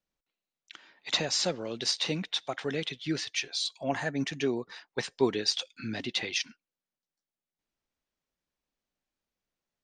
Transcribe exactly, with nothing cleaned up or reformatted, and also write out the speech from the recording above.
It has several distinct but related usages, all having to do with Buddhist meditation.